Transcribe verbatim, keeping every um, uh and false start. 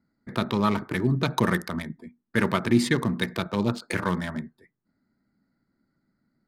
Contesta todas las preguntas correctamente, pero Patricio contesta todas erróneamente.